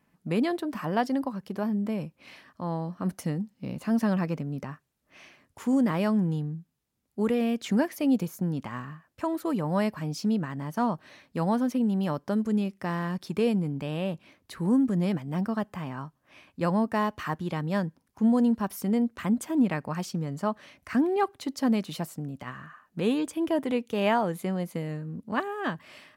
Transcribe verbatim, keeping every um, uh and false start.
매년 좀 달라지는 것 같기도 한데 어, 아무튼 예, 상상을 하게 됩니다. 구나영님, 올해 중학생이 됐습니다. 평소 영어에 관심이 많아서 영어 선생님이 어떤 분일까 기대했는데 좋은 분을 만난 것 같아요. 영어가 밥이라면 굿모닝 팝스는 반찬이라고 하시면서 강력 추천해 주셨습니다. 매일 챙겨드릴게요. 웃음 웃음. 와,